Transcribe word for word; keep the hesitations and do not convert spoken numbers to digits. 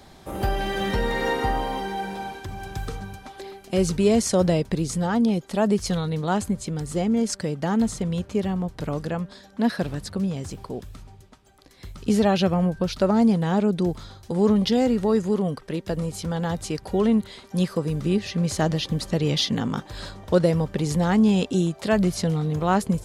S B S odaje priznanje tradicionalnim vlasnicima zemlje s koje danas emitiramo program na hrvatskom jeziku. Izražavamo poštovanje narodu Vurundjeri Woi Wurrung, pripadnicima nacije Kulin, njihovim bivšim i sadašnjim starješinama. Odajemo priznanje i tradicionalnim vlasnicima